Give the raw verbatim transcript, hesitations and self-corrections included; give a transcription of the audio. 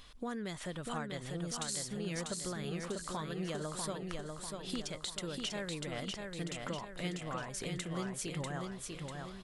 One method of hardening is to smear the blade with common yellow soap, heat it to a cherry red, and drop endwise into linseed oil.